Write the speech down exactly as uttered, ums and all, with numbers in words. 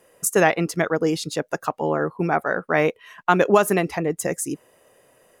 to that intimate relationship, the couple or whomever, right? Um, it wasn't intended to exceed.